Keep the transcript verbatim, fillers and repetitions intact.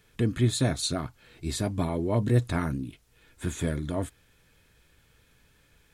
den prinsessa Isabeau av Bretagne, förföljd av